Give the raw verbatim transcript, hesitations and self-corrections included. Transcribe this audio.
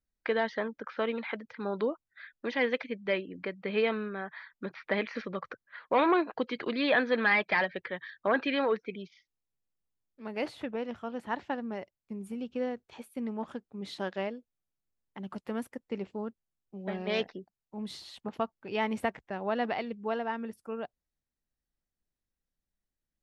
كده عشان تكسري من حدة الموضوع، ومش عايزاكي تتضايقي بجد، هي ما, ما تستاهلش صداقتك. وعموما كنت تقولي لي انزل معاكي على فكرة، هو انت ليه ما قلتليش؟ ما جاش في بالي خالص. عارفة لما تنزلي كده تحسي ان مخك مش شغال؟ انا كنت ماسكة التليفون و... فهماكي. ومش بفكر، يعني ساكتة، ولا بقلب ولا بعمل سكرول.